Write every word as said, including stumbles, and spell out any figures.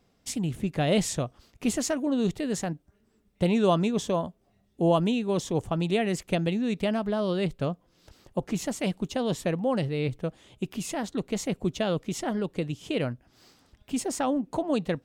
¿Qué significa eso? Quizás algunos de ustedes han tenido amigos o, o amigos o familiares que han venido y te han hablado de esto, o quizás has escuchado sermones de esto, y quizás lo que has escuchado, quizás lo que dijeron, quizás aún cómo interpretar